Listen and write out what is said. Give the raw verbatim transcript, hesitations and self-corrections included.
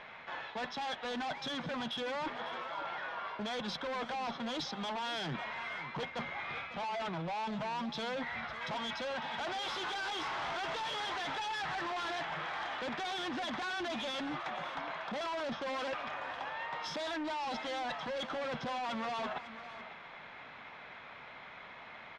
Let's hope they're not too premature. We need to score a goal from this. Malone. Quick to fly on a long bomb too. Tommy too. And there she goes! The Demons have got up and won it! The Demons have done it again. Who would have thought it? Seven goals down at three quarter time, Rob.